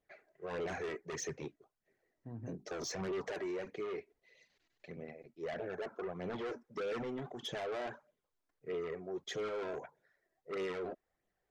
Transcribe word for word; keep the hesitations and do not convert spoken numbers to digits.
novelas de, de ese tipo. Uh-huh. Entonces me gustaría que, que me guiara, ¿verdad? Por lo menos yo, yo de niño escuchaba eh, mucho eh,